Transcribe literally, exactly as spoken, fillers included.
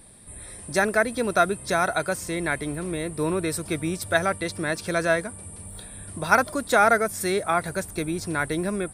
जानकारी के मुताबिक चार अगस्त से नॉटिंघम में दोनों देशों के बीच पहला टेस्ट मैच खेला जाएगा। भारत को चार अगस्त से आठ अगस्त के बीच नॉटिंघम में